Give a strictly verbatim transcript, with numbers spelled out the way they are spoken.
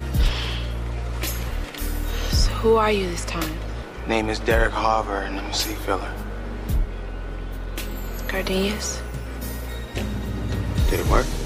So who are you this time? Name is Derek Harbour, and I'm a seafarer. Gardenias? Did it work?